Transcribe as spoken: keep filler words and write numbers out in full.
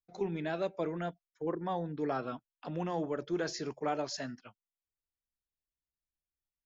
culminada per una forma ondulada, amb una obertura circular al centre.